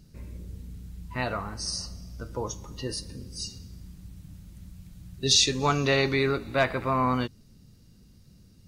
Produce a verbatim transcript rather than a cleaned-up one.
had on us, the forced participants. This should one day be looked back upon as